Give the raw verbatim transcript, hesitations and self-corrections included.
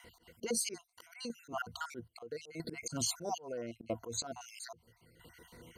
Det sitter rymmartantor, det är liksom smålängder på samma sätt.